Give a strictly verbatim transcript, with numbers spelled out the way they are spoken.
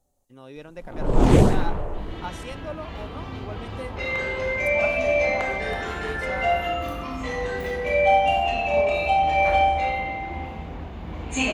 No debieron de cambiarlo. O sea, haciéndolo o no, igualmente... Sí.